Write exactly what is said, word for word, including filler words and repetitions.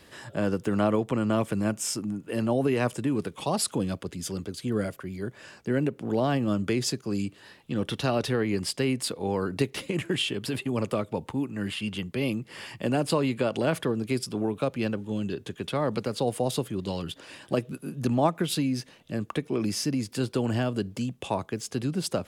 uh, that they're not open enough, and that's and all they have to do with the costs going up with these Olympics year after year, they end up relying on basically, you know, totalitarian states or dictatorships, if you want to talk about Putin or Xi Jinping, and that's all you got left. Or in the case of the World Cup, you end up going to, to Qatar, but that's all fossil fuel dollars. Like democracies and particularly cities just don't have the deep pockets to do this stuff.